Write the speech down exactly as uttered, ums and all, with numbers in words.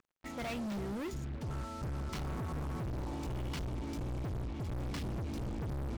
that I use.